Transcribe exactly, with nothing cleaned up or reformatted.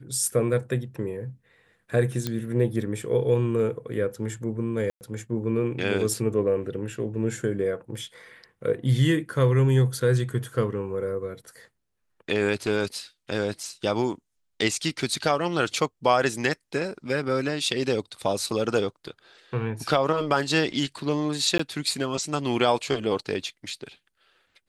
Standartta gitmiyor. Herkes birbirine girmiş. O onunla yatmış, bu bununla yatmış, bu bunun Evet. babasını dolandırmış, o bunu şöyle yapmış. Ee, İyi kavramı yok, sadece kötü kavramı var abi artık. Evet, evet, evet. Ya bu eski kötü kavramları çok bariz netti ve böyle şey de yoktu, falsoları da yoktu. Bu Evet. kavram bence ilk kullanılışı Türk sinemasında Nuri Alço ile ortaya çıkmıştır.